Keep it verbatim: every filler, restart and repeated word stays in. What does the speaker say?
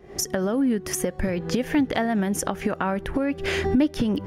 allow you to separate different elements of your artwork, making